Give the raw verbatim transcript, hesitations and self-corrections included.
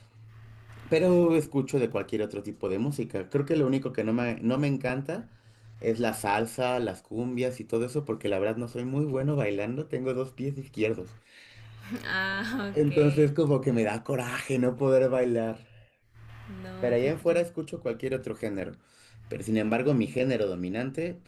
Pero escucho de cualquier otro tipo de música. Creo que lo único que no me, no me encanta es la salsa, las cumbias y todo eso, porque la verdad no soy muy bueno bailando, tengo dos pies izquierdos. Ah, ok. Entonces como que me da coraje no poder bailar. No, Pero allá en fuera escucho cualquier otro género. Pero sin embargo, mi género dominante